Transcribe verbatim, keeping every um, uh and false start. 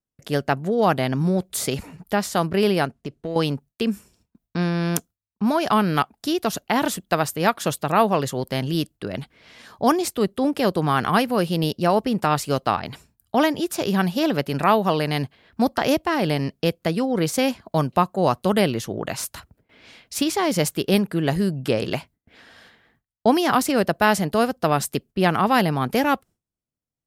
kilta vuoden mutsi. Tässä on briljantti pointti. Mm, moi Anna, kiitos ärsyttävästä jaksosta rauhallisuuteen liittyen. Onnistuit tunkeutumaan aivoihini ja opin taas jotain. Olen itse ihan helvetin rauhallinen, mutta epäilen, että juuri se on pakoa todellisuudesta. Sisäisesti en kyllä hyggeile. Omia asioita pääsen toivottavasti pian availemaan terapiaan.